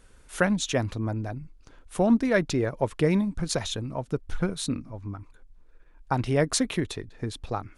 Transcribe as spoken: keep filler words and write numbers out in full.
French gentlemen, then, formed the idea of gaining possession of the person of Monk, and he executed his plan.